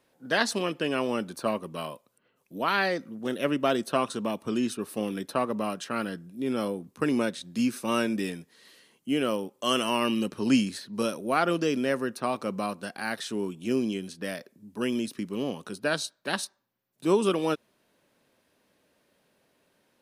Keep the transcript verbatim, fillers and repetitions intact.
That's one thing I wanted to talk about. Why, when everybody talks about police reform, they talk about trying to, you know, pretty much defund and, you know, unarm the police. But why do they never talk about the actual unions that bring these people on? Because that's that's those are the ones.